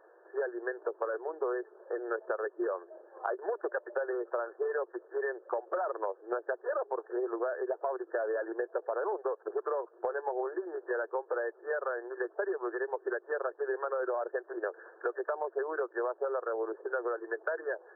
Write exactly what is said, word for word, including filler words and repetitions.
de alimentos para el mundo es en nuestra región. Hay muchos capitales extranjeros que quieren comprarnos nuestra tierra porque es, el lugar, es la fábrica de alimentos para el mundo. Nosotros ponemos un límite a la compra de tierra en mil hectáreas porque queremos que la tierra quede en manos de los argentinos. Lo que estamos seguros que va a ser la revolución agroalimentaria